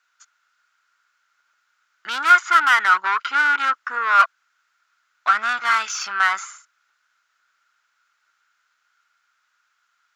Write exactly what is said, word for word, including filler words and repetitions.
皆様のご協力をお願いします。